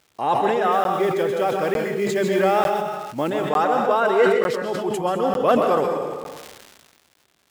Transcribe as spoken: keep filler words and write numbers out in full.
આપણે આ અંગે ચર્ચા કરી લીધી છે મીરા. મને વારંવાર એ જ પ્રશ્નો પૂછવાનું બંધ કરો.